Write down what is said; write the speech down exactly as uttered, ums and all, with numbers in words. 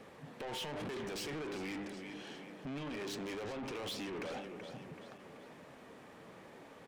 Pel sol fet de ser gratuït, no és ni de bon tros lliure.